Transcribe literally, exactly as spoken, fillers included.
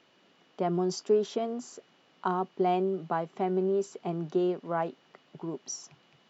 demonstrations are planned by feminist and gay rights groups